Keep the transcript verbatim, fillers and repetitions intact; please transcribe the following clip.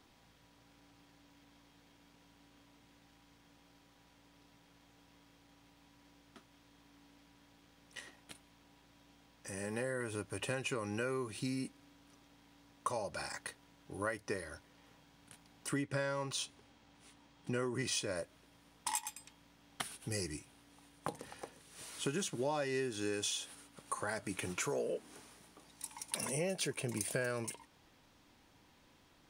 And there is a potential no heat callback right there. Three pounds, no reset, maybe. So just why is this a crappy control? And the answer can be found